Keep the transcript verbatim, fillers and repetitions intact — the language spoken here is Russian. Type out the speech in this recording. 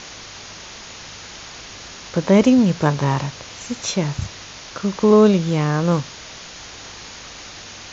Подари мне подарок сейчас, куклу Ульяну.